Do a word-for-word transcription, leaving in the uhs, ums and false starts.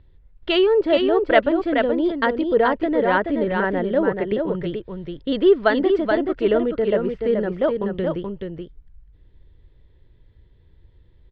కెయోంఝర్లో ప్రపంచంలోని అతి పురాతన రాతి నిర్మాణాల్లో ఒకటి ఉంది. ఇది వంద చదరపు కిలోమీటర్ల విస్తీర్ణంలో ఉంటుంది.